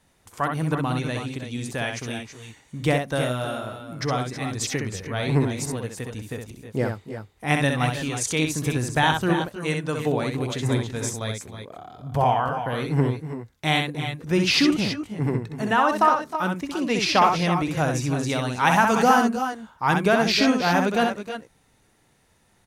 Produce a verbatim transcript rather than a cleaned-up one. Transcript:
front him the money that he could use to actually get the drugs and distribute it, right? And they split it fifty-fifty. Yeah, yeah. And then, like, he escapes into this bathroom in the void, which is, like, this, like, bar, right? Mm-hmm. And, and they shoot him. Mm-hmm. And now I thought, I'm thinking they shot him because he was yelling, I have a gun, I'm gonna shoot, I have a gun.